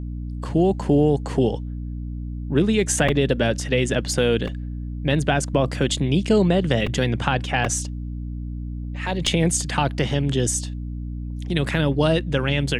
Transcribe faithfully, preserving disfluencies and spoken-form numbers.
Cool, cool, cool. Really excited about today's episode. Men's basketball coach Niko Medved joined the podcast. Had a chance to talk to him just, you know, kind of what the Rams are